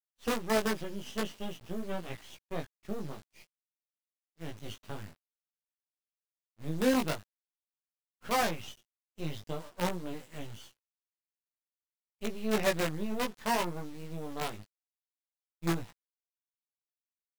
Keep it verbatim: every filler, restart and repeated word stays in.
So, brothers and sisters, do not expect too much at this time. Remember, Christ is the only answer. If you have a real problem in your life, you